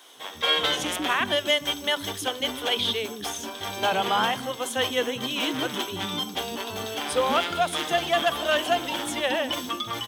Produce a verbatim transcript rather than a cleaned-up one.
Es ist meine, wenn nicht milchig, so nicht fleischigs. Naar een Eichel, was er jeder Jid hat lieb. So und was ist er jeder Freu sein Witzje.